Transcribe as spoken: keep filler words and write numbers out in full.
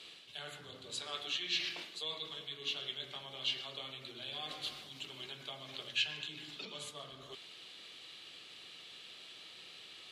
elfogadta a szenátus is, az alkotmánybírósági megtámadási határidő lejárt, úgy tudom, hogy nem támadta meg senki, azt várjuk, hogy